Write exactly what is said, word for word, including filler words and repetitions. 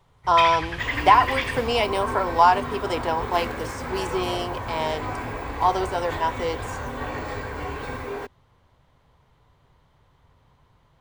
Um, that worked for me. I know for a lot of people, they don't like the squeezing and all those other methods.